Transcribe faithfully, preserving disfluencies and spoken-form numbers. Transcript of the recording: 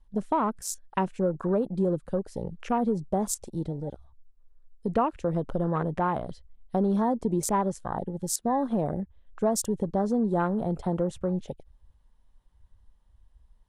The fox, after a great deal of coaxing, tried his best to eat a little. The doctor had put him on a diet, and he had to be satisfied with a small hare dressed with a dozen young and tender spring chickens.